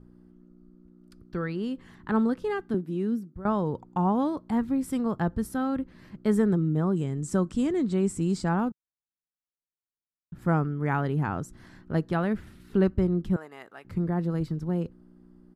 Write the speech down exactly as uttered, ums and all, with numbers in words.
three, and I'm looking at the views, bro. All every single episode is in the millions. So Kian and J C, shout out from Reality House. Like, y'all are flipping killing it. Like, congratulations. Wait,